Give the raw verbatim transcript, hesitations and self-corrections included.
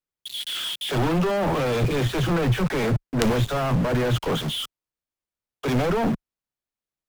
Segundo, eh, este es un hecho que demuestra varias cosas. Primero,